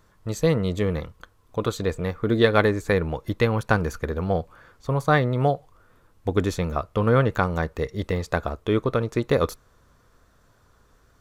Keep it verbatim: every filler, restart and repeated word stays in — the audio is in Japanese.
にせんにじゅうねん、今年ですね、古着屋ガレージセールも移転をしたんですけれども、その際にも僕自身がどのように考えて移転したかということについてお伝え